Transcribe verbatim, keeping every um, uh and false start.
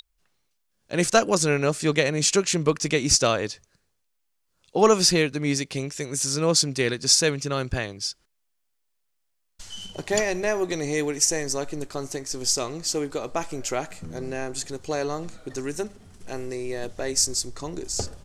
And if that wasn't enough, you'll get an instruction book to get you started. All of us here at the Music King think this is an awesome deal at just seventy-nine pounds. Okay, and now we're going to hear what it sounds like in the context of a song. So we've got a backing track, and now I'm just going to play along with the rhythm and the uh, bass and some congas.